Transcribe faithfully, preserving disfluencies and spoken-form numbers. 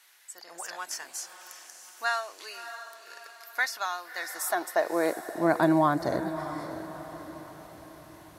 In, in what sense? Well, we first of all, there's the sense that we're we're unwanted.